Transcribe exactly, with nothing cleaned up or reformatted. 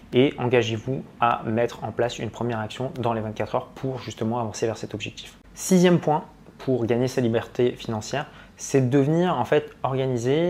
et engagez-vous à mettre en place une première action dans les vingt-quatre heures pour justement avancer vers cet objectif. Sixième point pour gagner sa liberté financière, c'est de devenir en fait organisé